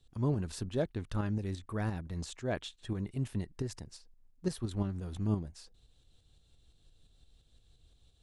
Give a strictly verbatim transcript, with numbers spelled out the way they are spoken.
a moment of subjective time that is grabbed and stretched to an infinite distance. This was one of those moments.